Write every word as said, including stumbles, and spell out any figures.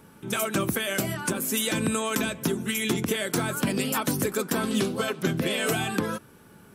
Down no fair, just see and know that you really care. Cause any obstacle come, you well prepare and